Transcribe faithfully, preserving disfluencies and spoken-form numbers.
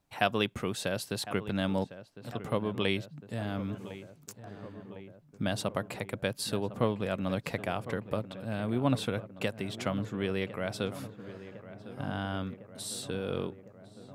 heavily process this group, and then we'll it'll probably um, mess up our kick a bit, so we'll probably add another kick after, but uh, we want to sort of get these drums really aggressive. Um, so